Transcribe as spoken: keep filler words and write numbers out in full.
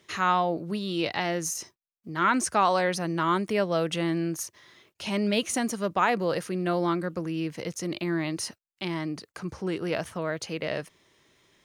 how we as non-scholars and non-theologians can make sense of a Bible if we no longer believe it's inerrant and completely authoritative.